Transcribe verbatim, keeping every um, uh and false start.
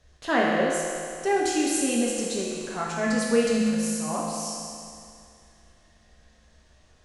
Chivers, don't you see Mister Jacob Cartwright is waiting for sauce?